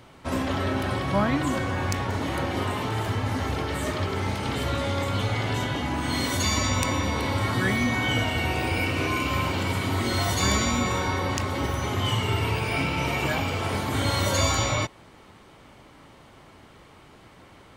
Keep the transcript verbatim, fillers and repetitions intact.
Fine. Three.